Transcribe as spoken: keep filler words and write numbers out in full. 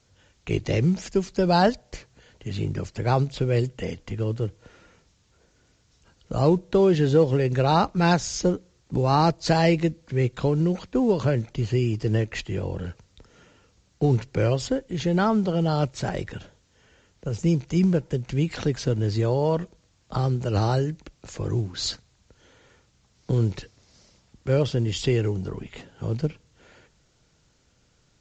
gedämpft auf der Welt. Die sind auf der ganzen Welt tätig, oder? Das Auto ist so ein Gradmesser, das anzeigt, wie die Konjunktur könnte sein in den nächsten Jahren. Und die Börse ist ein anderer Anzeiger. Das nimmt immer die Entwicklung so ein Jahr, anderthalb voraus. Und die Börse ist sehr unruhig, oder?